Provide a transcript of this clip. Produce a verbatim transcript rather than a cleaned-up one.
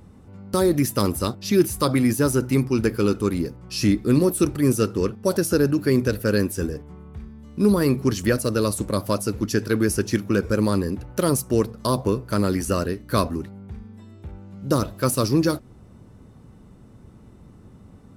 Taie distanța și îți stabilizează timpul de călătorie și, în mod surprinzător, poate să reducă interferențele. Nu mai încurci viața de la suprafață cu ce trebuie să circule permanent, transport, apă, canalizare, cabluri. Dar, ca să ajungi